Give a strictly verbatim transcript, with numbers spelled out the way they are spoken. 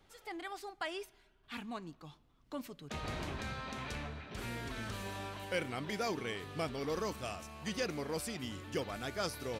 Entonces tendremos un país armónico, con futuro. Hernán Vidaurre, Manolo Rojas, Guillermo Rossini, Giovanna Castro